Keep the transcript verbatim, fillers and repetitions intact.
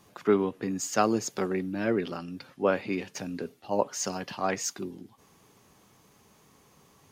grew up in Salisbury, Maryland, where he attended Parkside High School.